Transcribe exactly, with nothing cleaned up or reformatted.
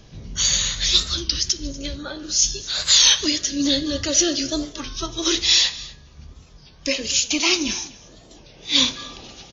Y cuando esto no es mi alma, Lucía, voy a terminar en la cárcel. Ayúdame, por favor. Pero hiciste daño. No.